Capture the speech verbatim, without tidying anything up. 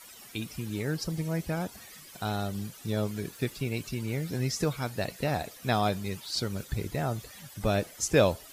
eighteen years, something like that. Um, you know, fifteen, eighteen years, and they still have that debt. Now, I mean, it's certainly paid down, but still,